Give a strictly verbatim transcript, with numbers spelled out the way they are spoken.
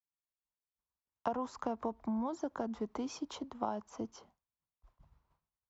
русская поп музыка две тысячи двадцать